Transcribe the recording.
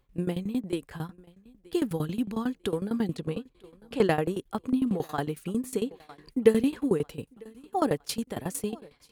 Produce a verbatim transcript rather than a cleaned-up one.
میں نے دیکھا کہ والی بال ٹورنامنٹ میں کھلاڑی اپنے مخالفین سے ڈرے ہوئے تھے اور اچھی طرح سے